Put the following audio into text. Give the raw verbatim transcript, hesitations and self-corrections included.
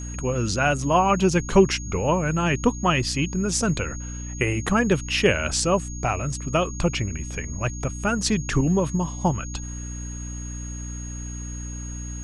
It was as large as a coach door, and I took my seat in the center, a kind of chair self-balanced without touching anything, like the fancied tomb of Mahomet.